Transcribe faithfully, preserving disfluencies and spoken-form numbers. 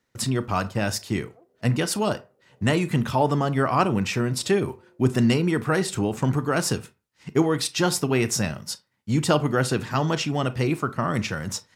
It's in your podcast queue. And guess what? Now you can call them on your auto insurance too with the Name Your Price tool from Progressive. It works just the way it sounds. You tell Progressive how much you want to pay for car insurance,